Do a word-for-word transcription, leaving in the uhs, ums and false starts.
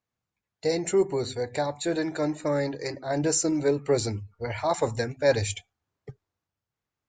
Ten troopers were captured and confined in Andersonville Prison, where half of them perished.